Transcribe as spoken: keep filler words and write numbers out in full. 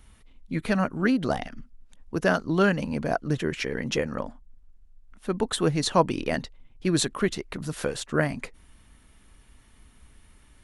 You cannot read Lamb without learning about literature in general, for books were his hobby, and he was a critic of the first rank.